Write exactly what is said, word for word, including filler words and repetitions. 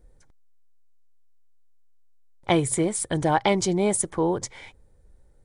A C E S and our engineer support